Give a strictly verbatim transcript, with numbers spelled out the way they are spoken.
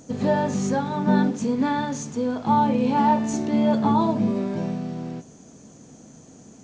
The first song empty nest, still all you had to spill over.